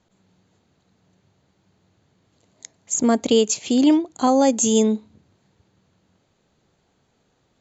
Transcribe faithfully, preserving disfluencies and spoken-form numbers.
смотреть фильм аладдин